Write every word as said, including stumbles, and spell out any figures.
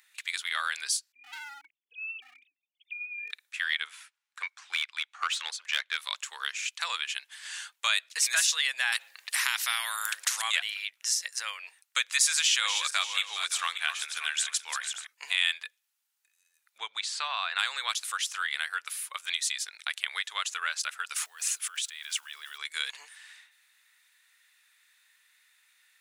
because we are in this period of completely personal, subjective, auteurish television. But especially in, this, in that half-hour dramedy yeah. zone. But this is a show about people with strong passions, and they're just exploring them. Mm-hmm. And what we saw, and I only watched the first three, and I heard the f- of the new season. I can't wait to watch the rest. I've heard the fourth, First Date, is really, really good. Mm-hmm.